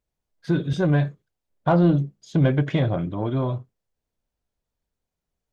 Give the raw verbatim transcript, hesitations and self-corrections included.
是是没，他是是没被骗很多，就